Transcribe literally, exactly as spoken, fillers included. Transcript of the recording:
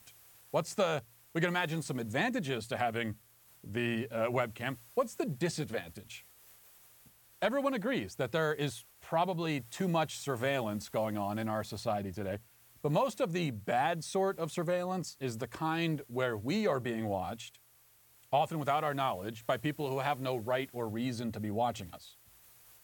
What's the, we can imagine some advantages to having the uh, webcam. What's the disadvantage? Everyone agrees that there is probably too much surveillance going on in our society today. But most of the bad sort of surveillance is the kind where we are being watched, often without our knowledge, by people who have no right or reason to be watching us.